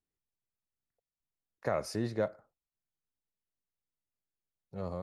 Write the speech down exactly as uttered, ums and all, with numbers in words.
Cara, seis gatos.